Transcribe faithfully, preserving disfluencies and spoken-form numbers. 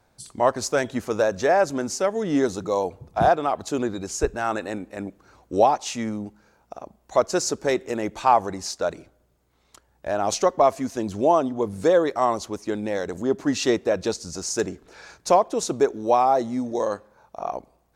Marcus, thank you for that. Jasmine, several years ago, I had an opportunity to sit down and, and, and watch you uh, participate in a poverty study. And I was struck by a few things. One, you were very honest with your narrative. We appreciate that just as a city. Talk to us a bit why you were uh,